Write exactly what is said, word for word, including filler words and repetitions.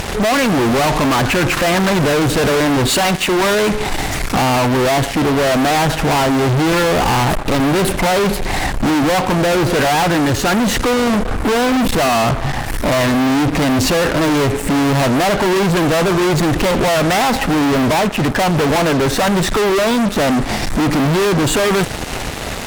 Good morning. We welcome our church family, those that are in the sanctuary. Uh, we ask you to wear a mask while you're here uh, in this place. We welcome those that are out in the Sunday school rooms. Uh, and you can certainly, if you have medical reasons, other reasons, can't wear a mask, we invite you to come to one of the Sunday school rooms and you can hear the service